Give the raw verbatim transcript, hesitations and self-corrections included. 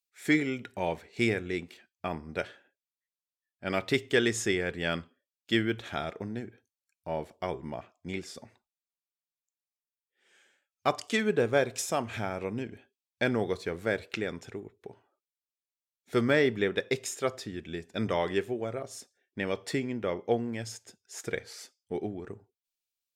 Fylld av helig ande. En artikel i serien Gud här och nu av Alma Nilsson. Att Gud är verksam här och nu är något jag verkligen tror på. För mig blev det extra tydligt en dag i våras när jag var tyngd av ångest, stress och oro.